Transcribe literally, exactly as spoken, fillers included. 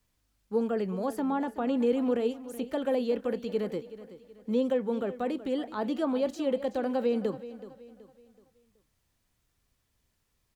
உங்களின் மோசமான பணி நெறிமுறை சிக்கல்களை ஏற்படுத்துகிறது. நீங்கள் உங்கள் படிப்பில் அதிக முயற்சி எடுக்கத் தொடங்க வேண்டும்.